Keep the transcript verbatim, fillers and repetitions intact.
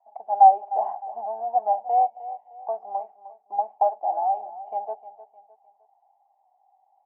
que son adictas. Entonces se me hace pues muy, muy fuerte, ¿no? Y siento